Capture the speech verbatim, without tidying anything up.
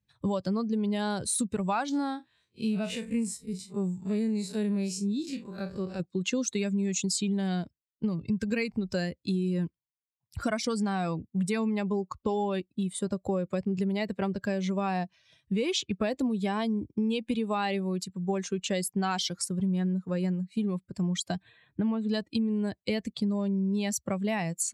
Вот, оно для меня супер важно. И вообще, в принципе, типа, военная история моей семьи, типа, как-то так получилось, что я в нее очень сильно, ну, интегрейтнута и хорошо знаю, где у меня был кто и все такое. Поэтому для меня это прям такая живая вещь, и поэтому я не перевариваю, типа, большую часть наших современных военных фильмов, потому что, на мой взгляд, именно это кино не справляется.